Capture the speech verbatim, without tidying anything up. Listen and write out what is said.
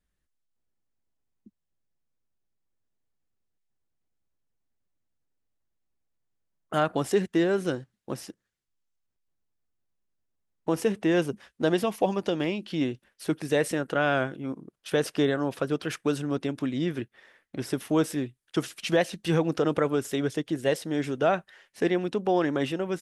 Ah, com certeza. Com, ce- com certeza. Da mesma forma também que se eu quisesse entrar, eu estivesse querendo fazer outras coisas no meu tempo livre, e você fosse, se eu estivesse perguntando para você e você quisesse me ajudar, seria muito bom, né? Imagina